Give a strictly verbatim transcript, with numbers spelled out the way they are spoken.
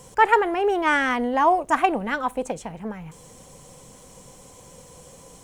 ก็ถ้ามันไม่มีงานแล้วจะให้หนูนั่งออฟฟิศเฉยๆทำไมอะ